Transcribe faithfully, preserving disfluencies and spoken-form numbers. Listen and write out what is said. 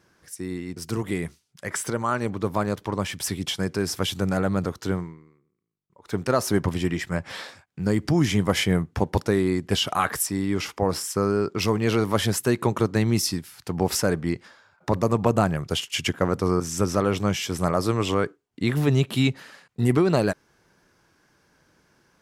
I z drugiej, ekstremalnie budowanie odporności psychicznej to jest właśnie ten element, o którym, o którym teraz sobie powiedzieliśmy. No i później właśnie po, po tej też akcji już w Polsce żołnierze właśnie z tej konkretnej misji, to było w Serbii, poddano badaniom. Też ciekawe to za zależność znalazłem, że ich wyniki nie były najlepsze.